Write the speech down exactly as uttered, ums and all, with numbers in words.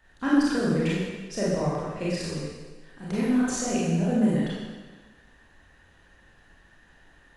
"I must go, Richard," said Barbara hastily. "I dare not stay another minute."